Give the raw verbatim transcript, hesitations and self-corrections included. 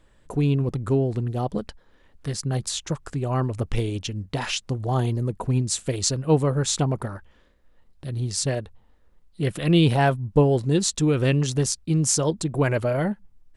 Queen with the golden goblet. This knight struck the arm of the page and dashed the wine in the queen's face and over her stomacher. Then he said, If any have boldness to avenge this insult to Guinevere,